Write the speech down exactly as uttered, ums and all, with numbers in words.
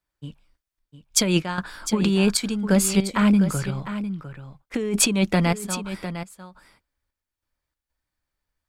저희가 우리의 줄인 것을 아는 거로 그 진을 떠나서